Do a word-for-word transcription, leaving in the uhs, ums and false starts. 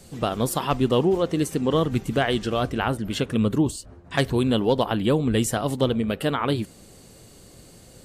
بقى نصح بضرورة الاستمرار باتباع إجراءات العزل بشكل مدروس، حيث إن الوضع اليوم ليس أفضل مما كان عليه